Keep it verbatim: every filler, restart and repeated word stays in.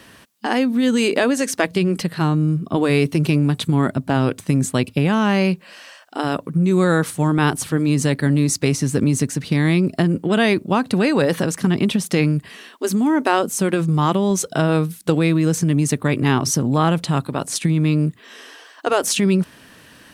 I really, I was expecting to come away thinking much more about things like A I, uh, newer formats for music or new spaces that music's appearing. And what I walked away with, that was kind of interesting, was more about sort of models of the way we listen to music right now. So a lot of talk about streaming, about streaming.